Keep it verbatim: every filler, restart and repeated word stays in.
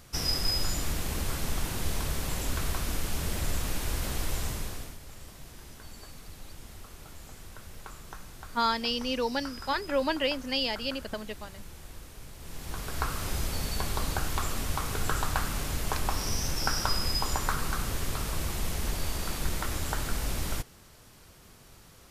हाँ नहीं नहीं, रोमन कौन? रोमन रेंज नहीं यार, ये नहीं पता मुझे कौन है।